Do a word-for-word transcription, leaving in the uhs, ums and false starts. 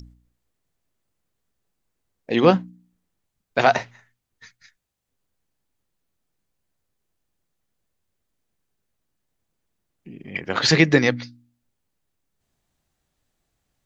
ايوه. اتفق. ده رخيصه جدا يا ابني.